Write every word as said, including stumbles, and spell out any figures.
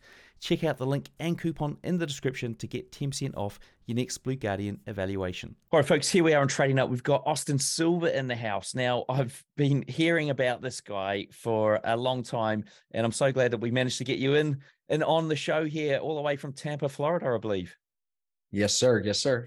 Check out the link and coupon in the description to get ten percent off your next Blue Guardian evaluation. All right, folks, here we are on Trading Nut. We've got Austin Silver in the house. Now, I've been hearing about this guy for a long time, and I'm so glad that we managed to get you in and on the show here all the way from Tampa, Florida, I believe. Yes, sir. Yes, sir.